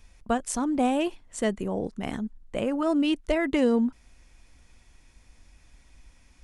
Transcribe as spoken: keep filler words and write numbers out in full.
"But some day," said the old man, "they will meet their doom."